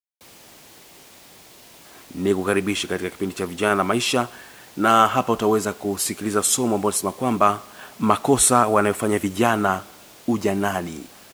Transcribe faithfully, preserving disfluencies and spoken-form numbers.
Ni kukaribisha katika kipindi cha Vijana na Maisha, na hapa utaweza kusikiliza somo ambalo linasema kwamba makosa wanayofanya vijana ujanani.